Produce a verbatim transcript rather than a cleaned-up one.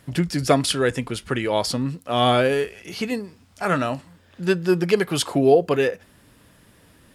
Duke the Dumpster, I think, was pretty awesome. Uh, he didn't, I don't know. The, the the gimmick was cool, but it